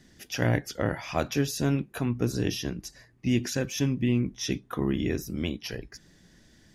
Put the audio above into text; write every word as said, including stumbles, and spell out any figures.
Tracks are Hutcherson compositions, the exception being Chick Corea's "Matrix".